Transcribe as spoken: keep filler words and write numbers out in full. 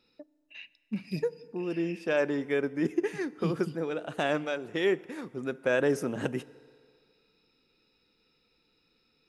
पूरी शायरी कर दी। उसने बोला आई एम अ लेट, उसने पैरा ही सुना दी।